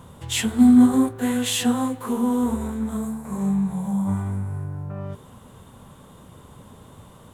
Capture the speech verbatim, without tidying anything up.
这么悲伤过了。